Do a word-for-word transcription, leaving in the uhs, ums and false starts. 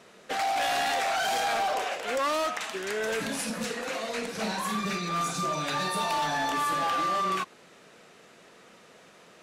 What, dude? Just support all the classy things, Troy. That's all I have to say.